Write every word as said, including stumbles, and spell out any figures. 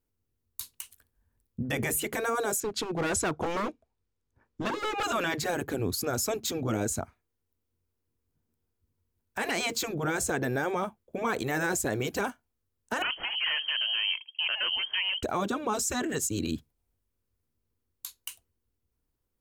Da gaske Kanawa na son cin gurasa kullum? Lallai mazauna jihar Kano suna son cin gurasa. Ana iya cin gurasa da nama, kuma ina za a same ta? Ana ta a wajen masu sayar da tsire.